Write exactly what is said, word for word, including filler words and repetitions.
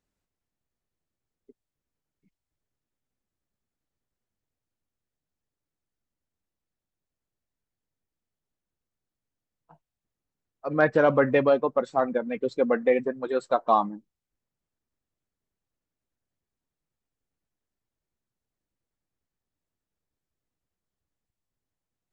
अब मैं चला बर्थडे बॉय को परेशान करने के, उसके बर्थडे के दिन मुझे उसका काम है।